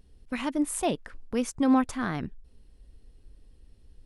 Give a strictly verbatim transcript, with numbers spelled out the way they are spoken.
For heaven's sake, waste no more time.